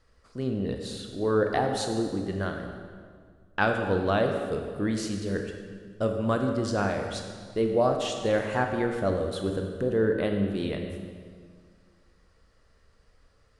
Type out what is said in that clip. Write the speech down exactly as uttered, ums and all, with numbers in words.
cleanness were absolutely denied. Out of a life of greasy dirt, of muddy desires, they watched their happier fellows with a bitter envy and